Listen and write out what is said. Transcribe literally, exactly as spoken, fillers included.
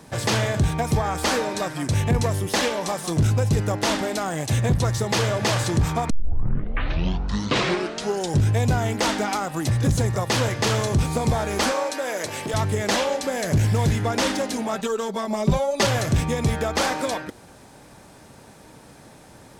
Man, that's why I still love you, and Russell still hustle. Let's get the pumping iron and flex some real muscle. Up and I ain't got the ivory, this ain't the flick, girl. Somebody told me, y'all can't hold me. Naughty by nature, do my dirt all by my low land. You need to back up.